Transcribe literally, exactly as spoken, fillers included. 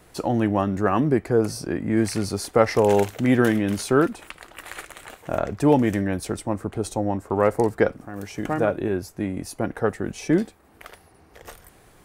It's only one drum because it uses a special metering insert. Uh, dual metering inserts, one for pistol, one for rifle. We've got primer chute. Primer. That is the spent cartridge chute.